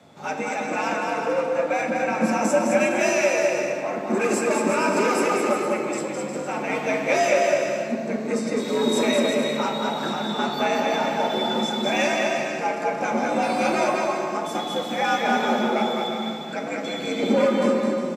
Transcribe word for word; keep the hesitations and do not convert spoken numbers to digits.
आदि अपराध को बैठकर आप शासन करेंगे और पुलिस को अपराधियों से किसी सजा नहीं देंगे तो निश्चित रूप से आपका खाना तय है, आपका विकास तय है, करता है हम सबसे तैयार कमेटी की रिपोर्ट